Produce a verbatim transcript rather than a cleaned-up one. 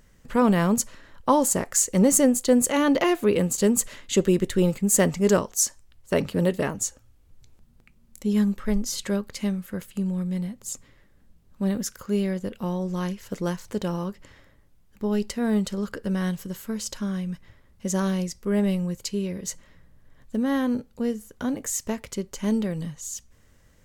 Pronouns, all sex, in this instance and every instance, should be between consenting adults. Thank you in advance. The young prince stroked him for a few more minutes. When it was clear that all life had left the dog, the boy turned to look at the man for the first time, his eyes brimming with tears. The man, with unexpected tenderness,